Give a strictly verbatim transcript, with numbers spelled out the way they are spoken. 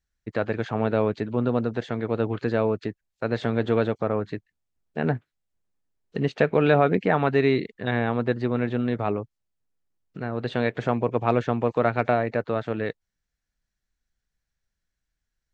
তাদেরকে সময় দেওয়া উচিত, বন্ধু বান্ধবদের সঙ্গে কোথাও ঘুরতে যাওয়া উচিত, তাদের সঙ্গে যোগাযোগ করা উচিত, তাই না? জিনিসটা করলে হবে কি আমাদেরই আহ, আমাদের জীবনের জন্যই ভালো। না, ওদের সঙ্গে একটা সম্পর্ক, ভালো সম্পর্ক রাখাটা এটা তো আসলে